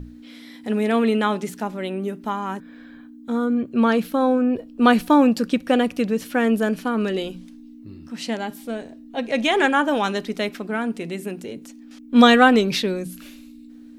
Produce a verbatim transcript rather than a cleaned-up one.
And we're only now discovering new paths. Um, my phone, my phone to keep connected with friends and family. Mm. Gosh, yeah, that's uh, again another one that we take for granted, isn't it? My running shoes.